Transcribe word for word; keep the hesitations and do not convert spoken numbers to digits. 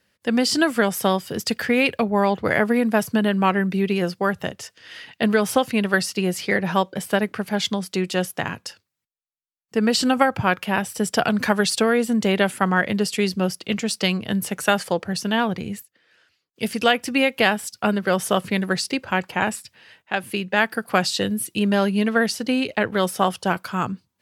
The mission of Real Self is to create a world where every investment in modern beauty is worth it, and Real Self University is here to help aesthetic professionals do just that. The mission of our podcast is to uncover stories and data from our industry's most interesting and successful personalities. If you'd like to be a guest on the Real Self University podcast, have feedback or questions, email university at realself dot com.